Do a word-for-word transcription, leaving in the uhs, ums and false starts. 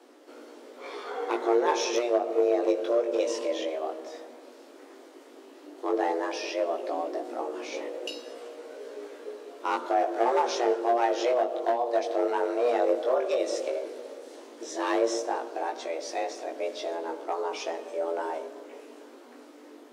Ako naš život nije liturgijski život, onda je naš život ovdje promašen. Ako je promašen ovaj život ovdje što nam nije liturgijski, zaista, braćo i sestre, bit će nam promašen i onaj